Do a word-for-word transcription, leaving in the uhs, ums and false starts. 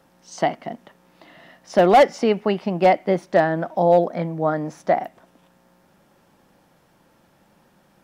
second. So let's see if we can get this done all in one step.